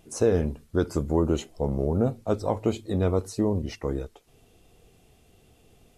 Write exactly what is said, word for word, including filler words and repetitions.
Zellen wird sowohl durch Hormone als auch durch Innervation gesteuert.